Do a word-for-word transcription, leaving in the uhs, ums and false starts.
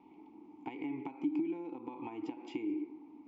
I am particular about my Japchae